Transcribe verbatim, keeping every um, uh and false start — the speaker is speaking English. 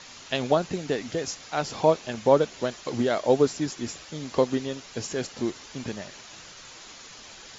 And one thing that gets us hot and bothered when we are overseas is inconvenient access to internet.